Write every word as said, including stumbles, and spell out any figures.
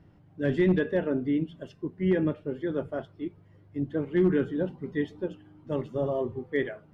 La gent de terra endins escopia amb expressió de fàstic entre els riures i les protestes dels de l'Albufera.